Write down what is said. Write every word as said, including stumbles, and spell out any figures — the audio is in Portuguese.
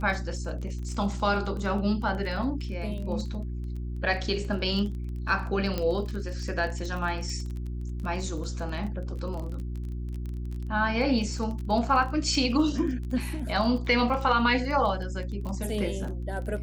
parte dessa, estão fora do, de algum padrão que é Sim. imposto, para que eles também acolham outros e a sociedade seja mais, mais justa, né, para todo mundo. Ah, é isso. Bom falar contigo. É um tema para falar mais de horas aqui, com certeza. Sim, dá pra